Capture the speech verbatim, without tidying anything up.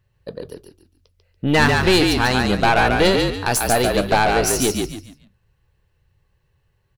نحوه تعیین برنده از طریق بررسی